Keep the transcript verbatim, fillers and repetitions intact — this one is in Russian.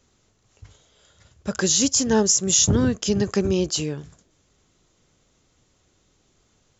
покажите нам смешную кинокомедию